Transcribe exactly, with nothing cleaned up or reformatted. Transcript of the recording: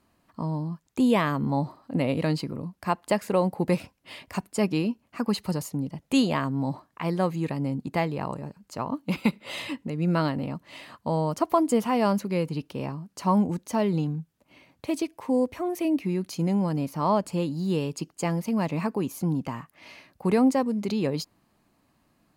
어, 띠아모. 네, 이런 식으로 갑작스러운 고백 갑자기 하고 싶어졌습니다. 띠아모, I love you라는 이탈리아어였죠. 네, 민망하네요. 어, 첫 번째 사연 소개해드릴게요. 정우철님. 퇴직 후 평생교육진흥원에서 제이의 직장 생활을 하고 있습니다. 고령자분들이 열심히